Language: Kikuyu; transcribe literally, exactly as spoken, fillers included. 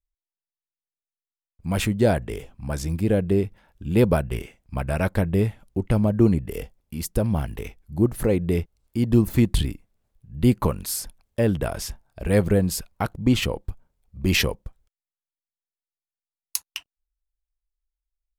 Mashujaa Day, Mazingira Day, Labor Day, Madaraka Day, Utamaduni Day, Easter Monday, Good Friday, Idul Fitri, Deacons, Elders, Reverends, Archbishop, Bishop.